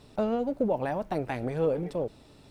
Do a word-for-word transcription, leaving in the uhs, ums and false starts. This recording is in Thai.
เออก็กูบอกแล้วว่าแต่งแต่งไปเหอะมันจบ